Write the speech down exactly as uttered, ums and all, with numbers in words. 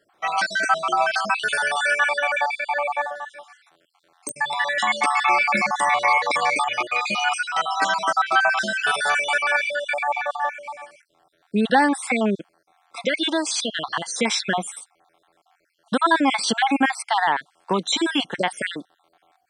にばん線、下り列車が発車します。ドアが閉まりますからご注意ください。